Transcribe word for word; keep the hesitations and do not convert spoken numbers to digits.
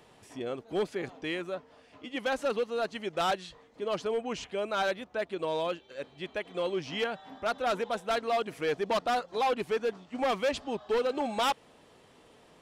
Esse ano, com certeza, e diversas outras atividades que nós estamos buscando na área de, tecnologia, de tecnologia para trazer para a cidade de Lauro de Freitas e botar Lauro de Freitas de uma vez por todas no mapa